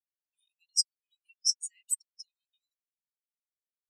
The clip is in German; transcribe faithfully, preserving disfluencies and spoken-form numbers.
nur über das Coronavirus selbst, sondern auch